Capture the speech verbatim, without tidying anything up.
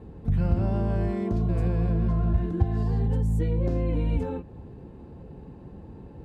kindness. Let us see your